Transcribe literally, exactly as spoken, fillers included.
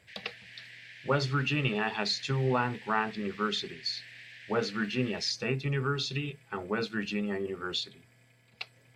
West Virginia has two land-grant universities: West Virginia State University and West Virginia University.